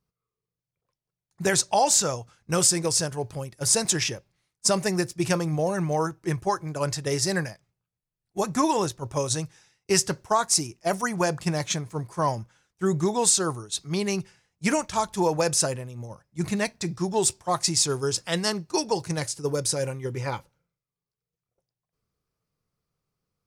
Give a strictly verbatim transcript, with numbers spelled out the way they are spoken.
There's also no single central point of censorship, something that's becoming more and more important on today's internet. What Google is proposing is to proxy every web connection from Chrome through Google servers, meaning you don't talk to a website anymore. You connect to Google's proxy servers, and then Google connects to the website on your behalf.